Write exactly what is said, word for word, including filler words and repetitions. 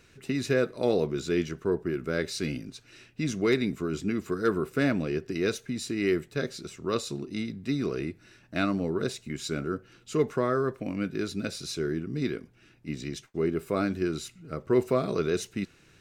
He's had all of his age-appropriate vaccines. He's waiting for his new forever family at the S P C A of Texas Russell E. Dealey Animal Rescue Center, so a prior appointment is necessary to meet him. Easiest way to find his uh, profile at S P